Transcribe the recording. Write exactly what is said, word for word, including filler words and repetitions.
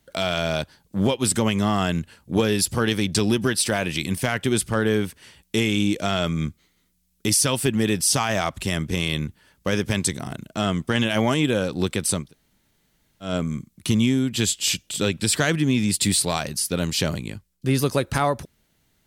uh, what was going on was part of a deliberate strategy. In fact, it was part of a um, a self-admitted PSYOP campaign by the Pentagon. Um, Brendan, I want you to look at something. Um, can you just sh- like describe to me these two slides that I'm showing you? These look like PowerPoint.